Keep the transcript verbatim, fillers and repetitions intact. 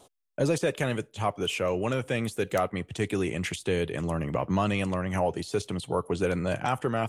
As I said kind of at the top of the show, one of the things that got me particularly interested in learning about money and learning how all these systems work was that in the aftermath